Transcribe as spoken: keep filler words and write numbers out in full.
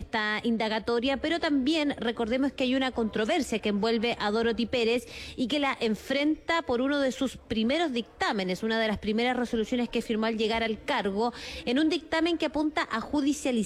esta indagatoria, pero también recordemos que hay una controversia que envuelve a Dorothy Pérez y que la enfrenta por uno de sus primeros dictámenes, una de las primeras resoluciones que firmó al llegar al cargo, en un dictamen que apunta a judicializar